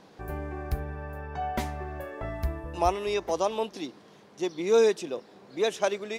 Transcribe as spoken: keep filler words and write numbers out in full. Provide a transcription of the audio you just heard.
মাননীয় প্রধানমন্ত্রী যে বিয়ে হয়েছিল, বিয়ের শাড়িগুলি